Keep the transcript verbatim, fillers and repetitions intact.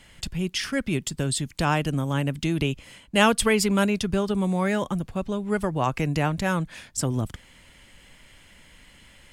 to pay tribute to those who've died in the line of duty. Now it's raising money to build a memorial on the Pueblo Riverwalk in downtown, so loved.